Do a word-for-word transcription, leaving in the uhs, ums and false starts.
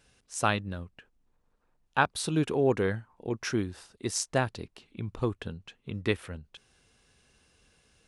Side note: absolute order or truth is static, impotent, indifferent.